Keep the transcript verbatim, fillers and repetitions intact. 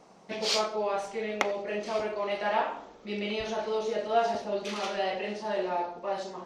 Epokako azkenengo prentsaurreko honetara. Bienvenidos a todos y a todas a esta última rueda de prensa de la Copa de Soma.